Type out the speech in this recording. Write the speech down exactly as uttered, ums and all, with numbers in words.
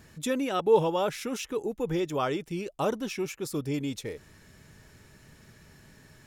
જેની આબોહવા શુષ્ક ઉપભેજવાળીથી અર્ધ શુષ્ક સુધીની છે.